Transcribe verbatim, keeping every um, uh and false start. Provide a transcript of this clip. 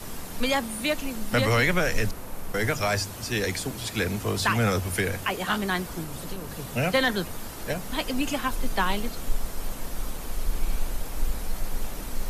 Men jeg er virkelig, virkelig... Man behøver ikke at, være, at, ikke at rejse til eksotiske lande for at sige med noget på ferie. Nej, jeg har min egen kugle, så det er okay. Ja. Den er blevet... Ja. Nej, jeg har virkelig haft det dejligt.